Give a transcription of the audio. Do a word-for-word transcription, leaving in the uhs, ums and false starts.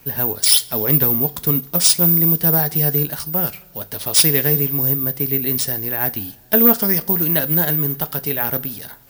الهوس أو عندهم وقت أصلا لمتابعة هذه الأخبار والتفاصيل غير المهمة للإنسان العادي. الواقع يقول إن أبناء المنطقة العربية